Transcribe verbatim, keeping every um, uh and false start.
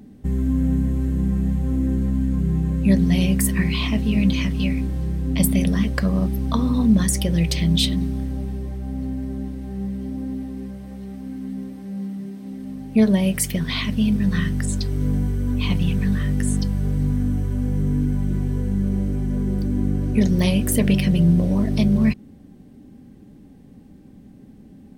Your legs are heavier and heavier as they let go of all muscular tension. Your legs feel heavy and relaxed, heavy and relaxed. Your legs are becoming more and more